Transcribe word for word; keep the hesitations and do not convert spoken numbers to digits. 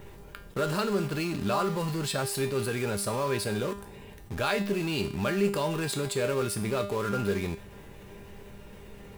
ప్రధానమంత్రి లాల్ బహదూర్ శాస్త్రితో జరిగిన సమావేశంలో గాయత్రిని మళ్లీ కాంగ్రెస్ లో చేరవలసిందిగా కోరడం జరిగింది.